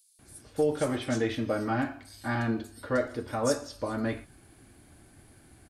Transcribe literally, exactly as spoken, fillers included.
Full Coverage Foundation by MAC and Corrector Palettes by Make